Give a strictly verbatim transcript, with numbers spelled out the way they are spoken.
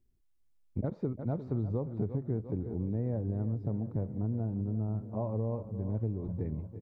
نفس نفس بالظبط فكرة الأمنية، اللي أنا مثلا ممكن أتمنى إن أنا أقرأ دماغ اللي قدامي.